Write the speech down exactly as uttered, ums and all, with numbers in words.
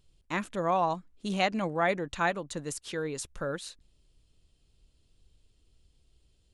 After all, he had no right or title to this curious purse.